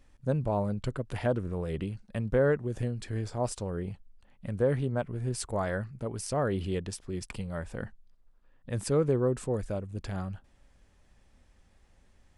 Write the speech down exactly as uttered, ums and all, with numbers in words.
Then Balin took up the head of the lady, and bare it with him to his hostelry, and there he met with his squire, that was sorry he had displeased King Arthur. And so they rode forth out of the town.